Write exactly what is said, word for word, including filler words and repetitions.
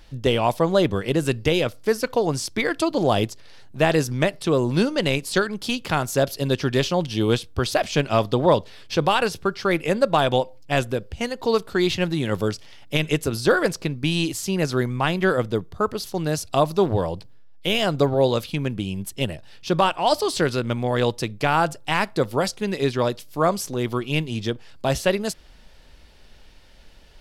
day off from labor. It is a day of physical and spiritual delights that is meant to illuminate certain key concepts in the traditional Jewish perception of the world. Shabbat is portrayed in the Bible as the pinnacle of creation of the universe, and its observance can be seen as a reminder of the purposefulness of the world and the role of human beings in it. Shabbat also serves as a memorial to God's act of rescuing the Israelites from slavery in Egypt by setting us